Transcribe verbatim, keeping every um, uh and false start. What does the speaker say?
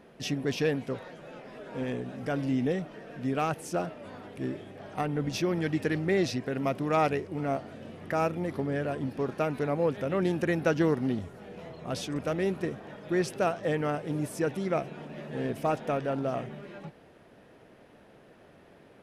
cinquecento eh, galline di razza che hanno bisogno di tre mesi per maturare una carne come era importante una volta, non in trenta giorni, assolutamente. Questa è una iniziativa eh, fatta dalla